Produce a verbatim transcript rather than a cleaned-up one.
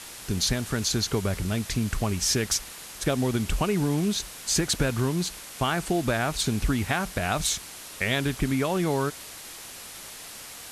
in San Francisco back in nineteen twenty-six. It's got more than twenty rooms, six bedrooms, five full baths, and three half baths, and it can be all yours.